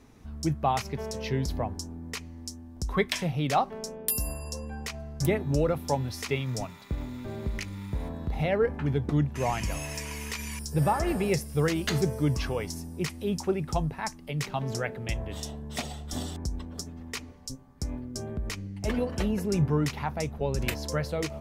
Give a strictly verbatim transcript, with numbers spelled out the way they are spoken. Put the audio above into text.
with baskets to choose from. Quick to heat up. Get water from the steam wand. Pair it with a good grinder. The Vario V S three is a good choice. It's equally compact and comes recommended. And you'll easily brew cafe quality espresso